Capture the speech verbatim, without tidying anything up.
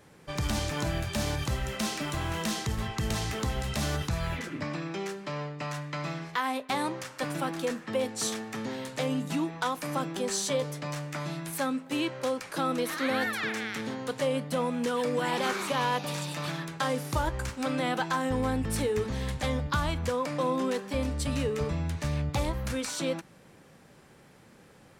I am the fucking bitch, and you are fucking shit. Some people call me slut, but they don't know what I've got. I fuck whenever I want to, and I don't owe a thing to you. Every shit